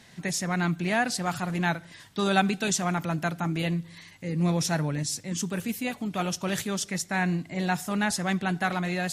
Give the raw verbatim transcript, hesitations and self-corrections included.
Se van a ampliar, se va a jardinar todo el ámbito y se van a plantar también eh, nuevos árboles. En superficie, junto a los colegios que están en la zona, se va a implantar la medida de